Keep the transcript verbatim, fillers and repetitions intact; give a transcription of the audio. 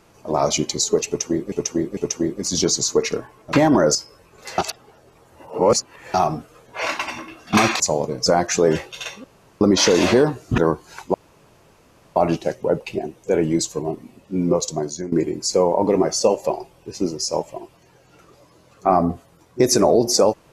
allows you to switch between, between, between. This is just a switcher. Cameras. Was um, that's all it is. Actually, let me show you here. There are Logitech webcam that I use for my, most of my Zoom meetings. So I'll go to my cell phone. This is a cell phone. Um, it's an old cell phone.